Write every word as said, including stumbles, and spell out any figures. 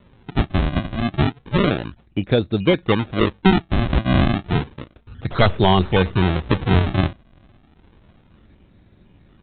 because the victim to cuff law enforcement.